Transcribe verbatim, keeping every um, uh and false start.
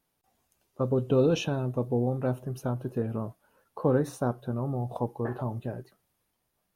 و با داداشم و بابام رفتیم سمت تهران. کارای ثبت نام و خوابگاهی رو تموم کردیم.